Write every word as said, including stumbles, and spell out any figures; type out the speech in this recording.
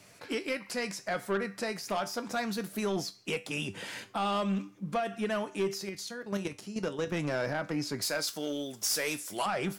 It, it takes effort. It takes thought. Sometimes it feels icky. Um, but, you know, it's it's certainly a key to living a happy, successful, safe life.